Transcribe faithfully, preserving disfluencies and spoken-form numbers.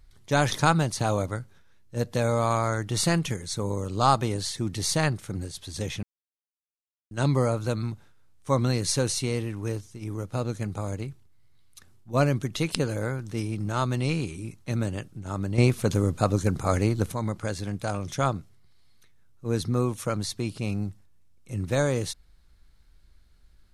Josh comments, however, that there are dissenters or lobbyists who dissent from this position. A number of them formerly associated with the Republican Party. One in particular, the nominee, imminent nominee for the Republican Party, the former President Donald Trump, who has moved from speaking in various